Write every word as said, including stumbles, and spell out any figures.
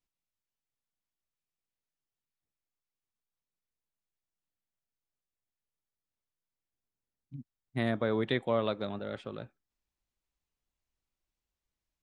হ্যাঁ ভাই, ওইটাই করা লাগবে আমাদের আসলে।